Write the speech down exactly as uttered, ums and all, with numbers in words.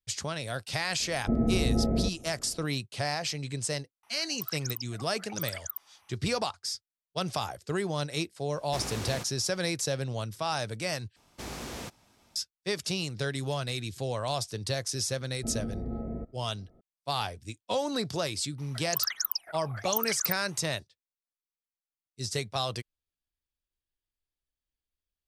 twenty. Our Cash App is P X three Cash, and you can send anything that you would like in the mail to P O Box one five three one eight four, Austin, Texas seven eight seven one five. Again, fifteen thirty-one eighty-four, Austin, Texas seven eight seven one five. The only place you can get our bonus content is Take Politics.